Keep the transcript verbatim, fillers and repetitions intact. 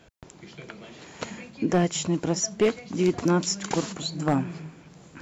дачный проспект девятнадцать корпус два